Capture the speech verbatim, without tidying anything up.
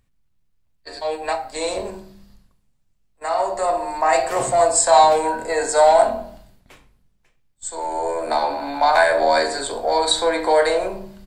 is on again. Now the microphone sound is on. So now my voice is also recording.